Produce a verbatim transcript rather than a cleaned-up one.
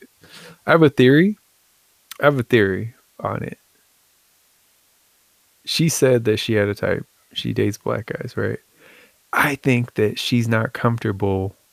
I have a theory. I have a theory on it. She said that she had a type. She dates black guys, right? I think that she's not comfortable